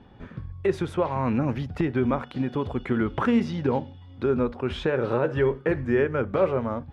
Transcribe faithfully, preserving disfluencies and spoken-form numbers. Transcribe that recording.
Et ce soir, un invité de marque qui n'est autre que le président de notre chère radio M D M, Benjamin.